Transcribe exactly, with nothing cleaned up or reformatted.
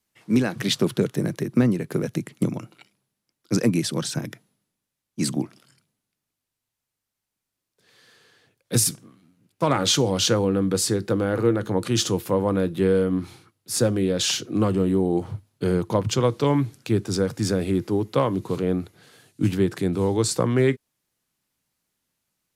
Milák Kristóf történetét mennyire követik nyomon? Az egész ország izgul. Ez talán soha sehol nem beszéltem erről. Nekem a Kristóffal van egy ö, személyes, nagyon jó ö, kapcsolatom kétezer-tizenhét óta, amikor én ügyvédként dolgoztam még.